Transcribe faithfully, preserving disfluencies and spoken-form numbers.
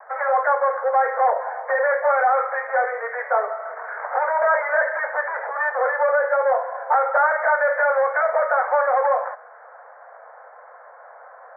মোটামুট সোমাই কওঁ তেনেকুৱা ৰাজনীতি আমি নিবিচাৰোঁ। কোনোবা ইলেক্ট্ৰিচিটি চুৰি ধৰিবলৈ যাব আৰু তাৰ কাৰণে তেওঁ লোকাপত আসন হ'ব।